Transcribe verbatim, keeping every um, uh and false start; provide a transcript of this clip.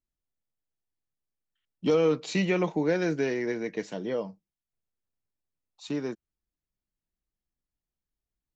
Yo sí, yo lo jugué desde, desde que salió. Sí,